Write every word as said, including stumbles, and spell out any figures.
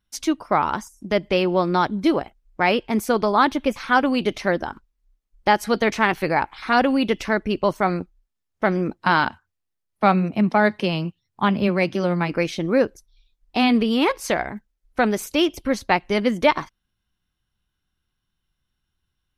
to cross that they will not do it, right? And so the logic is, how do we deter them? That's what they're trying to figure out. How do we deter people from from uh, from embarking on irregular migration routes? And the answer from the state's perspective is death.